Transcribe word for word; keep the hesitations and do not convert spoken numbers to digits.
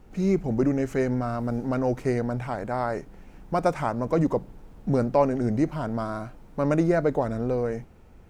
พี่ผมไปดูในเฟรมมามันมันโอเคมันถ่ายได้มาตรฐานมันก็อยู่กับเหมือนตอนอื่นๆที่ผ่านมามันไม่ได้แย่ไปกว่านั้นเลย